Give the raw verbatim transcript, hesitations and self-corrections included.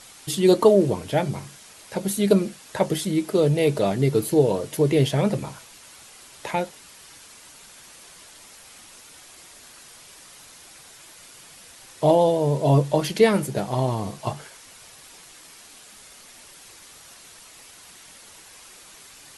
是一个购物网站嘛，它不是一个它不是一个那个那个做做电商的嘛，它哦哦哦是这样子的哦哦